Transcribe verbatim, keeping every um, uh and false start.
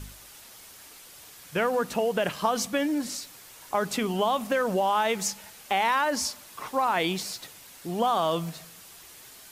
There we're told that husbands are to love their wives as Christ loved